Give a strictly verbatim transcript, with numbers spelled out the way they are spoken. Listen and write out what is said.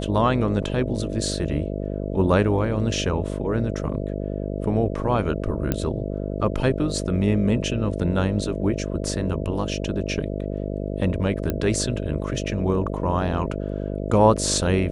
lying on the tables of this city, or laid away on the shelf or in the trunk, for more private perusal, are papers the mere mention of the names of which would send a blush to the cheek, and make the decent and Christian world cry out, "God save